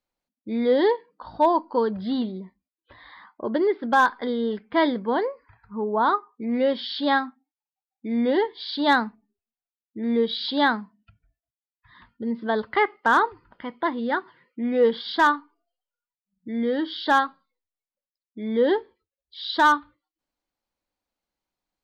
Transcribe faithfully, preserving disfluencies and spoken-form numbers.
لو كروكوديل. وبالنسبة للكلب هو لو شيان لو شيان لو شيان. بالنسبة للقطة القطة هي لو شا لو شا لو شا.